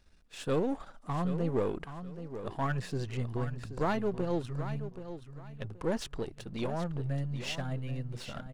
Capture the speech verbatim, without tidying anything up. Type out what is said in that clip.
So, on so, they rode, on they rode, the harnesses jingling, the bridle bells ringing, and the breastplates of the armed men shining in the sun.